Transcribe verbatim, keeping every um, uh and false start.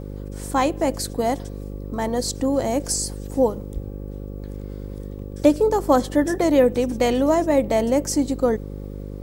five x square minus two x four. Taking the first order derivative, del y by del x is equal to